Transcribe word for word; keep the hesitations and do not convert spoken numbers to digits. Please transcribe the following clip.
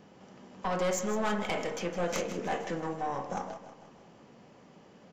Or there's no one at the table that you'd like to know more about?